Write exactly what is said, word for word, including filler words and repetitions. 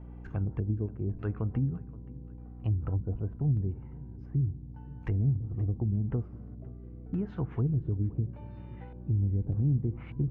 Cuando te digo que estoy contigo, entonces responde, sí, tenemos los documentos. Y eso fue lo que dije. Inmediatamente, el